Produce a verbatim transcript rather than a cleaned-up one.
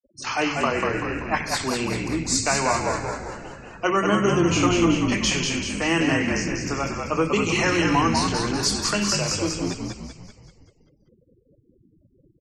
TIE Fighter, X-Wing, Luke Skywalker. I remember them showing me pictures in fan magazines of a, of a big hairy monster and this princess with